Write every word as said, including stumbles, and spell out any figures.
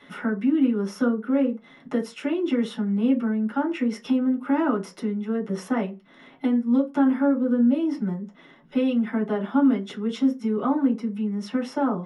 Her beauty was so great that strangers from neighboring countries came in crowds to enjoy the sight, and looked on her with amazement, paying her that homage which is due only to Venus herself.